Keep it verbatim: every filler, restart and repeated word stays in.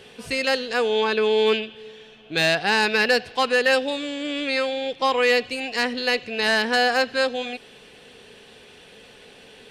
أرسل الأولون ما آمنت قبلهم من قرية أهلكناها أفهم